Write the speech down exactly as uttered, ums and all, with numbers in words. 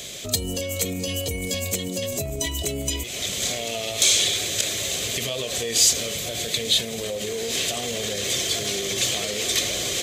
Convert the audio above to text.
uh, develop this uh, application, will you download it to try it?